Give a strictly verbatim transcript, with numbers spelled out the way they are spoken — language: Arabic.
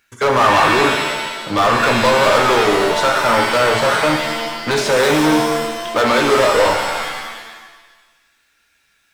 كده مع معلول. معلول كان بره قال له سخن وبتاع وسخن لسه هينزل، لما قال له لا اه